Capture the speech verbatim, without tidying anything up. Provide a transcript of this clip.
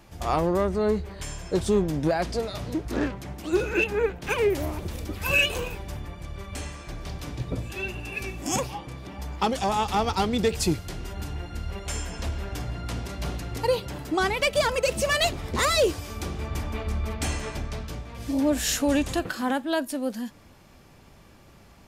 আমরা তো একটু ব্যাগটা আমি আমি দেখছি। আরে মানেটা কি আমি দেখছি মানে? এই ওর শরীরটা খারাপ লাগছে বোধহয়।